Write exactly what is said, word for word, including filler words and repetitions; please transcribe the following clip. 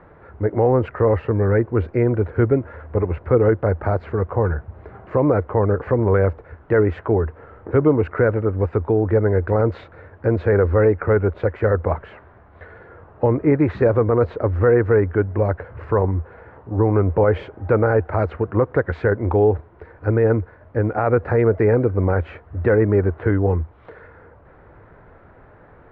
McMullen's cross from the right was aimed at Houben, but it was put out by Pats for a corner. From that corner, from the left, Derry scored. Houben was credited with the goal getting a glance inside a very crowded six-yard box. On eighty-seven minutes, a very, very good block from Ronan Boyce denied Pats what looked like a certain goal, and then in added time at the end of the match, Derry made it two one.